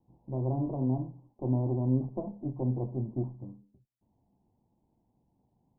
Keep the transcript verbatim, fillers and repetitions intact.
de gran renom com a organista i contrapuntista.